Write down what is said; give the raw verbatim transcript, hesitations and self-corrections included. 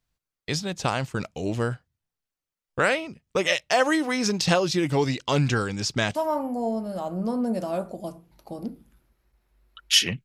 isn't it time for an over? Right? Like, every reason tells you to go the under in this match. 이상한 거는 안 넣는 게 나을 것 같거든? 그치.